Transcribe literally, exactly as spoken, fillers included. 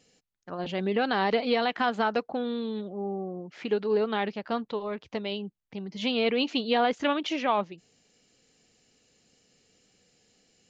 Ela já é milionária e ela é casada com o filho do Leonardo, que é cantor, que também tem muito dinheiro, enfim, e ela é extremamente jovem.